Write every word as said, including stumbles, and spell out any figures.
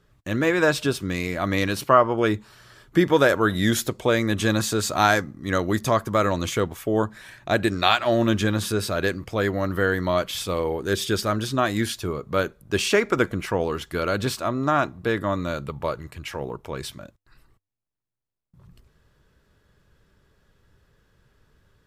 And maybe that's just me. I mean, it's probably people that were used to playing the Genesis. I, you know, we've talked about it on the show before. I did not own a Genesis. I didn't play one very much. So it's just, I'm just not used to it. But the shape of the controller is good. I just, I'm not big on the, the button controller placement.